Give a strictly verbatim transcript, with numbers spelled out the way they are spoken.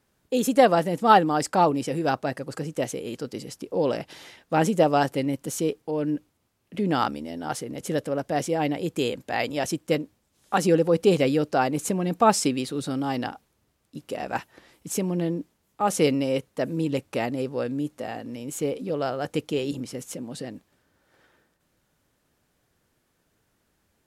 Ei sitä varten, että maailma olisi kaunis ja hyvä paikka, koska sitä se ei totisesti ole, vaan sitä varten, että se on dynaaminen asenne, että sillä tavalla pääsee aina eteenpäin ja sitten asioille voi tehdä jotain, että semmoinen passiivisuus on aina ikävä, että semmoinen asenne, että millekään ei voi mitään, niin se jollain lailla tekee ihmisestä semmoisen